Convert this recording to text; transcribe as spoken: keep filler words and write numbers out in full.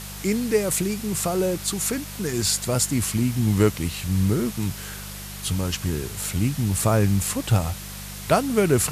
in der Fliegenfalle zu finden ist, was die Fliegen wirklich mögen, zum Beispiel Fliegenfallenfutter, dann würde